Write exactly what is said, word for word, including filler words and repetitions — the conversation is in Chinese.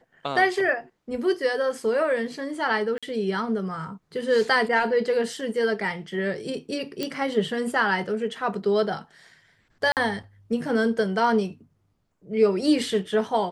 嗯。但是你不觉得所有人生下来都是一样的吗？就是大家对这个世界的感知，一一一开始生下来都是差不多的。你可能等到你有意识之后，